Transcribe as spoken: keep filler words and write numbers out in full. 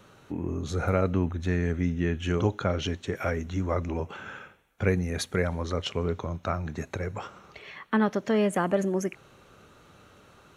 z hradu, kde je vidieť, že dokážete aj divadlo preniesť priamo za človekom tam, kde treba. Áno, toto je záber z muziky.